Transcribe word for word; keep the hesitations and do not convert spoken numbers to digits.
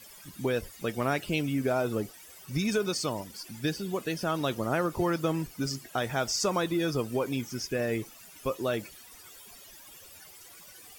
with, like, when I came to you guys, like, these are the songs. This is what they sound like when I recorded them. This is, I have some ideas of what needs to stay, but, like,